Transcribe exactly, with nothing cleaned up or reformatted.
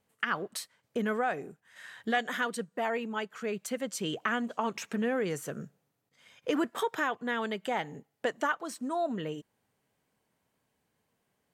out in a row. Learnt how to bury my creativity and entrepreneurism. It would pop out now and again, but that was normally